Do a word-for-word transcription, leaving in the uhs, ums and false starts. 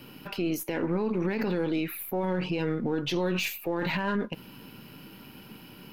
jockeys that rode regularly for him were George Fordham